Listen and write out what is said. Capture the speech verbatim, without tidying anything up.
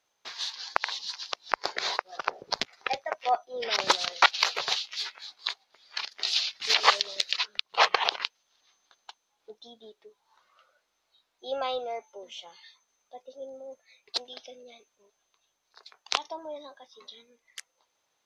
Ito po, E minor. E minor. Hindi dito. E minor po siya. Patingin mo, hindi ganyan po. Ato mo lang kasi dyan.